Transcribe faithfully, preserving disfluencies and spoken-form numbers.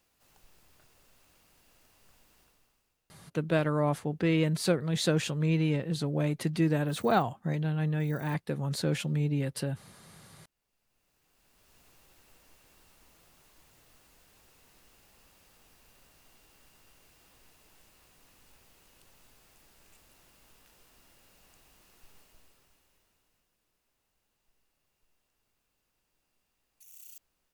the better off we'll be. And certainly social media is a way to do that as well, right? And I know you're active on social media to